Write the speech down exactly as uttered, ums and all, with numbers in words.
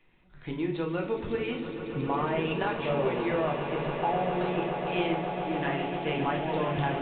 Can you deliver, please? My not sure in Europe. It's only in the United States. My store has